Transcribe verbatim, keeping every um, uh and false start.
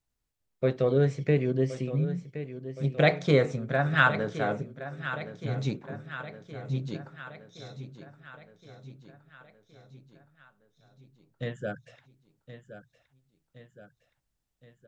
Foi todo esse período assim. E pra quê, assim? Pra nada, sabe? Ridículo. Ridículo. Exato. Exato. Exato.